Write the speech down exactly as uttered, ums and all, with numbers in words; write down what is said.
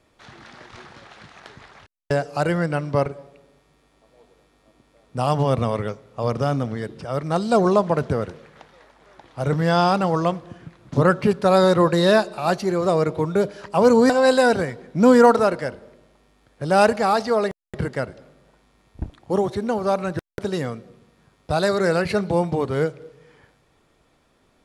அருமை நண்பர் தாமோதரன் அவர்கள், அவர் தான் இந்த முயற்சி. அவர் நல்ல உள்ளம் படைத்தவர், அருமையான உள்ளம். புரட்சி தலைவருடைய ஆசீர்வாதம் அவர் கொண்டு அவர் உயிரவே இல்லை, அவர் இன்னும் உயிரோடு தான் இருக்கார், எல்லாருக்கும் ஆட்சி வழங்கிட்டு இருக்கார். ஒரு சின்ன உதாரணம் சொல்லத்துலேயும் தலைவர் எலெக்ஷன் போகும்போது